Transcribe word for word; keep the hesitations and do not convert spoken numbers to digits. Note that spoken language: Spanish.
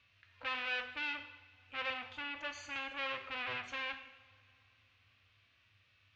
Convertir era el quinto centro de convención.